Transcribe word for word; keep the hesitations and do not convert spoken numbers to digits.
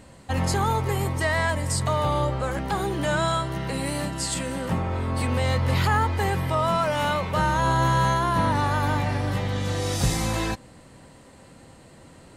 Told me that it's over, I know it's true. You made me happy for a while.